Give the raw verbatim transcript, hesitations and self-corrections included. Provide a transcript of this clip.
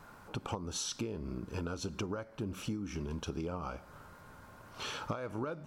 upon the skin and as a direct infusion into the eye. I have read